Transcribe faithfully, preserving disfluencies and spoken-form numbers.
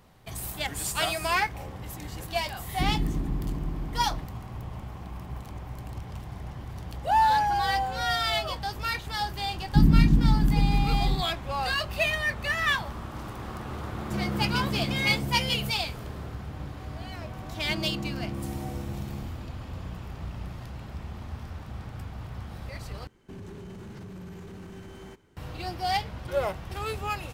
Yes. Yes. On your mark, get set, go. Woo! On, come on, come on. Get those marshmallows in. Get those marshmallows in. Oh my God. Go, Kayla, go. Ten seconds in. Ten seconds in. Can they do it? You doing good? Yeah. It's really funny.